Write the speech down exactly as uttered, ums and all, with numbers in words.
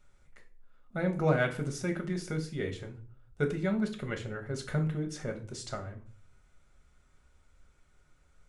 I am glad, for the sake of the association, that the youngest commissioner has come to its head at this time.